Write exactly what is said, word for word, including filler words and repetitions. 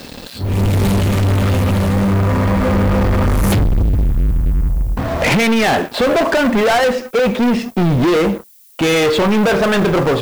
Genial. Son dos cantidades X y Y que son inversamente proporcionales.